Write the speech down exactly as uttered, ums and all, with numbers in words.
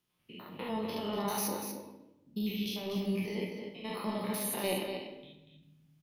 Byłam to do lasu. Nie widział nigdy, jak on powstaje.